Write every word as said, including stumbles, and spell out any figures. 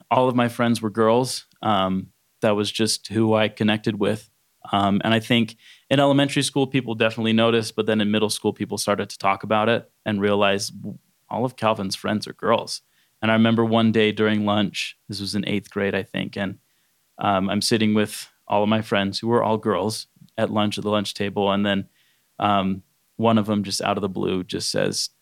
all of my friends were girls. Um, that was just who I connected with. Um, and I think in elementary school, people definitely noticed, but then in middle school, people started to talk about it and realize all of Calvin's friends are girls. And I remember one day during lunch, this was in eighth grade, I think, and um, I'm sitting with all of my friends who were all girls at lunch at the lunch table. And then um, one of them just out of the blue just says,